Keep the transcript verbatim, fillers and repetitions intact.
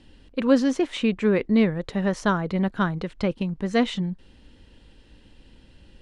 It was as if she drew it nearer to her side in a kind of taking possession.